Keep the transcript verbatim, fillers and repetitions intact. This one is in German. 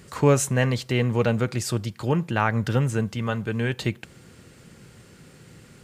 Kurs, nenne ich den, wo dann wirklich so die Grundlagen drin sind, die man benötigt,